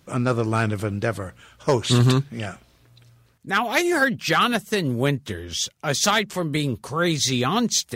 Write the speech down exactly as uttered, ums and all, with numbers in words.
another line of endeavor, host. Mm-hmm. Yeah. Now, I heard Jonathan Winters, aside from being crazy on stage,